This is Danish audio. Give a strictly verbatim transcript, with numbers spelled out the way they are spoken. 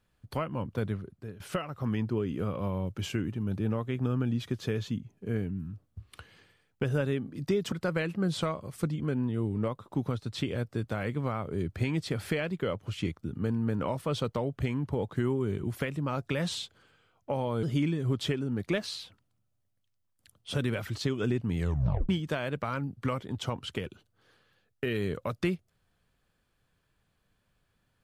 drøm om, da det, da, før der kom vinduer i og, og besøge det, men det er nok ikke noget, man lige skal tages i. Øhm, hvad hedder det? Det, der valgte man så, fordi man jo nok kunne konstatere, at der ikke var øh, penge til at færdiggøre projektet, men man offerede så dog penge på at købe øh, ufattelig meget glas, og hele hotellet med glas, så det i hvert fald ser ud af lidt mere. I der er det bare en, blot en tom skal. Øh, og det